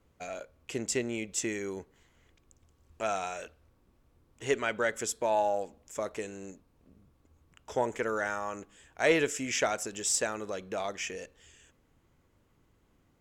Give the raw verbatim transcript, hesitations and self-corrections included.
uh, continued to uh, hit my breakfast ball, fucking clunk it around. I hit a few shots that just sounded like dog shit.